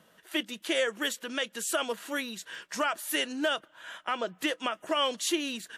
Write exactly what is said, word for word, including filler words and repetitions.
fifty carat wrist to make the summer freeze. Drop sitting up, I'ma dip my chrome cheese.